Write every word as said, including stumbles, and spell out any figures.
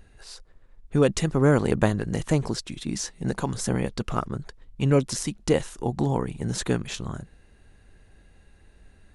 who had temporarily abandoned their thankless duties in the commissariat department in order to seek death or glory in the skirmish line.